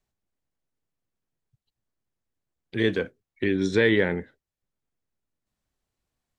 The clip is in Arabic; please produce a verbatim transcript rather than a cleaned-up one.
ايه ده؟ إيه ازاي يعني؟